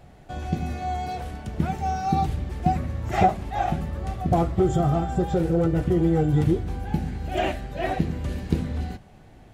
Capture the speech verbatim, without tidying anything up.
Pak Tu Saha Section Commander Training Anjali.